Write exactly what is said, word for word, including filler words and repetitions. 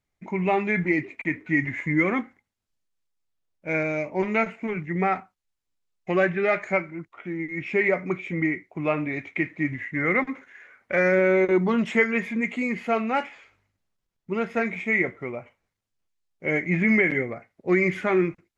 kullandığı bir etiket diye düşünüyorum. Ee, ondan sonucuma kolaycılığa şey yapmak için bir kullandığı etiket diye düşünüyorum. Ee, bunun çevresindeki insanlar buna sanki şey yapıyorlar. Ee, izin veriyorlar. O insanın